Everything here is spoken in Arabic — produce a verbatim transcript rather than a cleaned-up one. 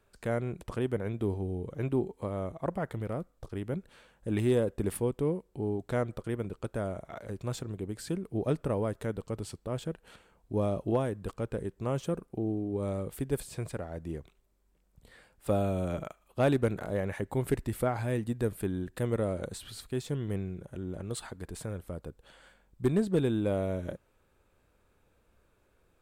كان تقريبا عنده عنده أربع كاميرات تقريبا اللي هي تليفوتو، وكان تقريبا دقتها اثناشر ميجا بكسل، والترا وايد كانت دقتها ستاشر، ووايد دقتها اثناشر، وفي ديف سنسر عادية. فغالبا يعني حيكون في ارتفاع هائل جدا في الكاميرا سبيسيفيكيشن من النسخة حقت السنة اللي فاتت. بالنسبة لل